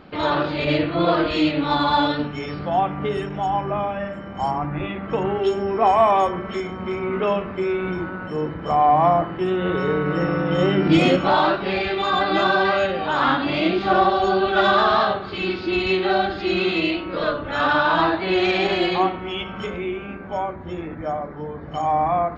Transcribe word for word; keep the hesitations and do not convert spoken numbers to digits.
পথের পরিমল পথের মলয় আনে সৌরভ চিরটি সুপ্রাতে পথের মলয় আনে সৌরভ চিরটি সুপ্রাতে আমি সেই পথে যাব।